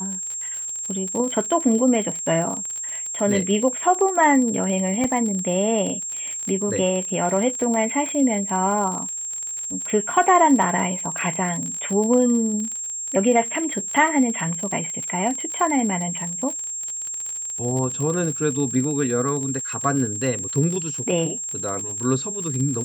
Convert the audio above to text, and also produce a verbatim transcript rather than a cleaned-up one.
그리고 저 또 궁금해졌어요. 저는 네. 미국 서부만 여행을 해봤는데 네. 미국에 그 여러 해 동안 사시면서 그 커다란 나라에서 가장 좋은 여기가 참 좋다 하는 장소가 있을까요? 추천할 만한 장소? 어 저는 그래도 미국을 여러 군데 가 봤는데 뭐 동부도 좋고 네. 그다음에 물론 서부도 굉장히 너무